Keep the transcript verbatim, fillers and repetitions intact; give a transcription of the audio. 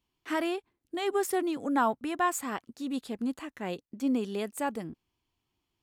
हारे, नै बोसोरनि उनाव बे बासआ गिबि खेबनि थाखाय दिनै लेट जादों।